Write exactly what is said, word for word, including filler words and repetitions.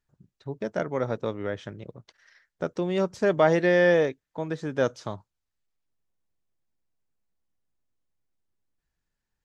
ঢুকে তারপরে হয়তো প্রিপারেশন নিব। তা তুমি হচ্ছে বাইরে কোন দেশে যেতে যাচ্ছ?